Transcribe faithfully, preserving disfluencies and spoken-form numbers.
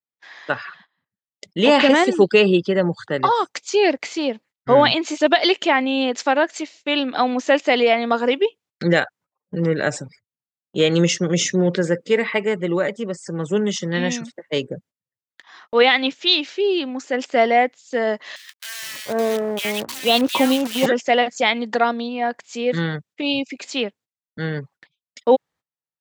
صح. ليها حِس وكمان فُكاهي كده آه مختلف. كتير، كتير. هو إمم. أنتِ سبق لِك يعني اتفرّجتِ في فيلم أو مسلسل يعني مغربي؟ لأ، للأسف. يعني مش مش متذكّرة حاجة دلوقتي، بس ما أظُنّش إن أنا إمم. شُفت حاجة. ويعني في في مسلسلات آآ يعني كوميدي، مسلسلات يعني درامية كتير، إمم. في في كتير. إمم. هو